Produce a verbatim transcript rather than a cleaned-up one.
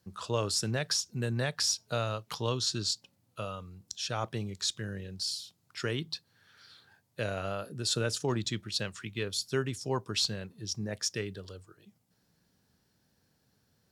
close. The next, the next uh, closest um, shopping experience trait. Uh, the, so that's forty-two percent free gifts. thirty-four percent is next day delivery.